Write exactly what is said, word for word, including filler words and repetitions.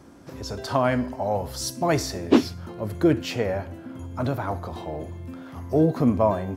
It's a time of spices, of good cheer and of alcohol, all combined